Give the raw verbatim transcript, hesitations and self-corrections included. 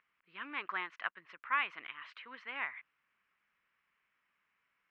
The young man glanced up in surprise and asked who was there.